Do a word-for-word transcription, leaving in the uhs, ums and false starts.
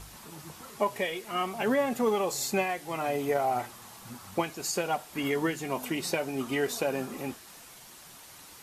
Okay, um, I ran into a little snag when I uh, went to set up the original three seventy gear set in, in